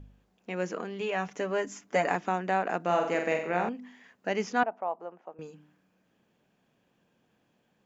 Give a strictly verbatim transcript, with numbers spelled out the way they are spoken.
It was only afterwards that I found out about their background, but it's not a problem for me.